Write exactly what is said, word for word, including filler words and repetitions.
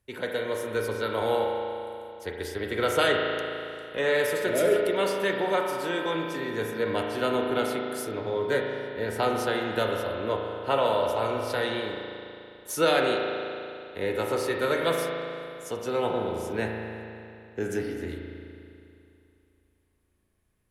書いてありますんで、そちらの方チェックしてみてください。えー、そして続きましてごがつじゅうごにちにですね、町田のクラシックスの方で、えー、サンシャインダブさんのハローサンシャインツアーに、えー、出させていただきます。そちらの方もですね、えー、ぜひぜひ